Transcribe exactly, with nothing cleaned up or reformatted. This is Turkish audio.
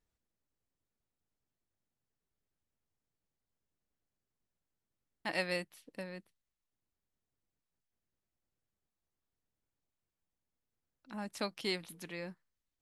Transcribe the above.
Ha, evet, evet. Ha, çok keyifli duruyor.